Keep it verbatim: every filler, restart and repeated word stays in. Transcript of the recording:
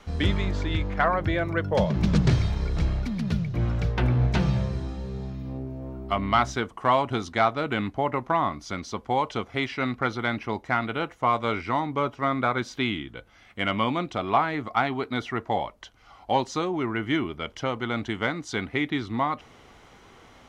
B B C Caribbean Report. A massive crowd has gathered in Port-au-Prince in support of Haitian presidential candidate Father Jean-Bertrand Aristide. In a moment, a live eyewitness report. Also, we review the turbulent events in Haiti's march.